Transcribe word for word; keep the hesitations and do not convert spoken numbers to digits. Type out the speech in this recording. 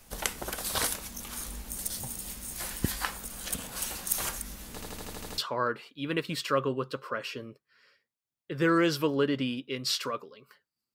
It's hard. Even if you struggle with depression, there is validity in struggling.